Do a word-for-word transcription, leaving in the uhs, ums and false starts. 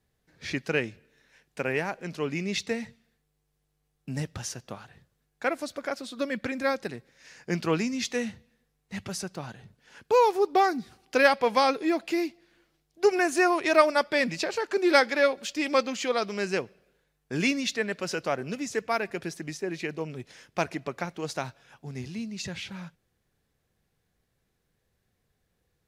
Și trei, trăia într-o liniște nepăsătoare. Care a fost păcatul Sodomei? Printre altele. Într-o liniște nepăsătoare. Bă, a avut bani, trăia pe val, e ok. Dumnezeu era un apendice, așa când e la greu, știi, mă duc și eu la Dumnezeu. Liniște nepăsătoare. Nu vi se pare că peste bisericile Domnului parcă e păcatul ăsta unei liniște așa?